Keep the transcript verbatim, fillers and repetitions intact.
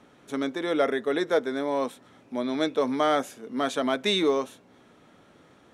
En el cementerio de La Recoleta tenemos monumentos más, más llamativos.